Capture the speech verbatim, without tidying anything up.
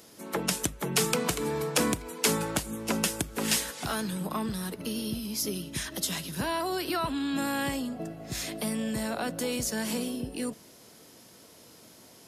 I know I'm not easy. I drag you out your mind, and there are days I hate you.